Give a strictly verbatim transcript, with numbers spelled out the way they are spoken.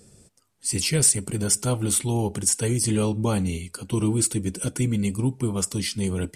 Сейчас я предоставлю слово представителю Албании, который выступит от имени Группы восточноевропейских